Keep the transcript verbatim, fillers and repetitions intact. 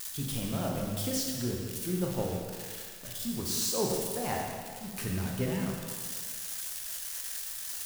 He came up and kissed Goody through the hole, but he was so fat he could not get out.